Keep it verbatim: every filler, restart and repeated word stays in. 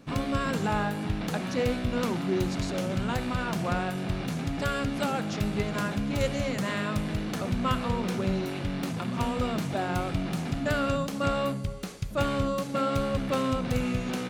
All my life I take no risks, unlike my wife. Times are changing, I'm getting out of my own way. I'm all about no more FOMO for me.